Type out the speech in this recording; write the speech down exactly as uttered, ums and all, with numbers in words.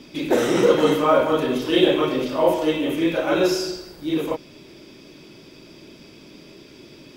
Der Hintergrund war, er konnte nicht drehen, er konnte nicht auftreten, ihm fehlte alles, jede Form.